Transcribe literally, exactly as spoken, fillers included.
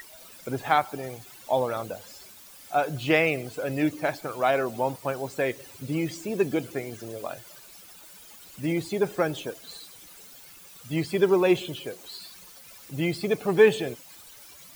but is happening all around us. Uh, James, a New Testament writer, at one point will say, do you see the good things in your life? Do you see the friendships? Do you see the relationships? Do you see the provision?